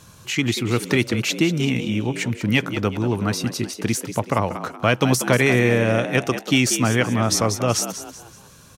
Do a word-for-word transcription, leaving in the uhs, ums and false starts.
Учились уже в третьем чтении, и, в общем-то, некогда было вносить эти триста поправок. Поэтому, скорее, этот кейс, наверное, создаст